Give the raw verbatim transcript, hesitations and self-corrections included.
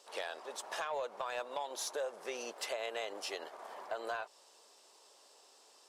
It's powered by a Monster V ten engine, and that